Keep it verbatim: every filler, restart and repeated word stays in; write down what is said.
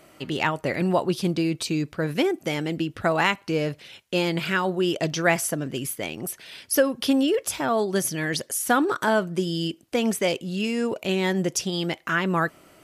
be out there and what we can do to prevent them and be proactive in how we address some of these things. So can you tell listeners some of the things that you and the team at iMark